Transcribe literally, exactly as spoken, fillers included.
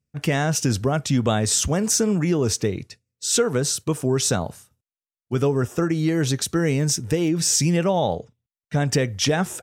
Podcast is brought to you by Swenson Real Estate, service before self. With over thirty years experience, they've seen it all. Contact Jeff